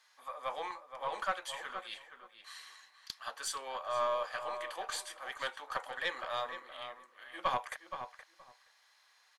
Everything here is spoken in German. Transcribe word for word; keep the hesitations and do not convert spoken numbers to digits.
Warum, warum gerade Psychologie? Hat es so äh, herumgedruckst, habe ich gemeint, du, kein Problem, ähm, überhaupt, überhaupt.